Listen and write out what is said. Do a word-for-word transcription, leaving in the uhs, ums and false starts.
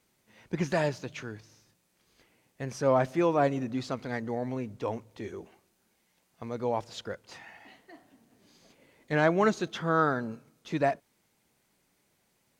Because that is the truth. And so I feel that I need to do something I normally don't do. I'm going to go off the script. And I want us to turn to that